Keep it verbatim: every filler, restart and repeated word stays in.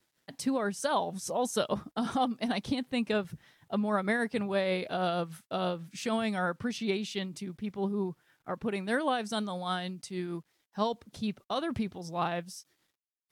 to ourselves also. Um, and I can't think of a more American way of of showing our appreciation to people who are putting their lives on the line to help keep other people's lives